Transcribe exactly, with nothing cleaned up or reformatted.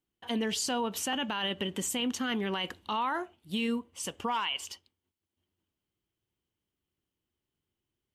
and they're so upset about it, but at the same time, you're like, are you surprised?